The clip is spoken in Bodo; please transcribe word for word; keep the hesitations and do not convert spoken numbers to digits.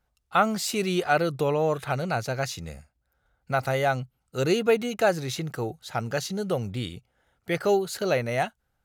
आं सिरि आरो दलर थानो नाजागासिनो, नाथाय आं ओरैबायदि गाज्रिसिनखौ सानगासिनो दं दि बेखौ सोलायनाया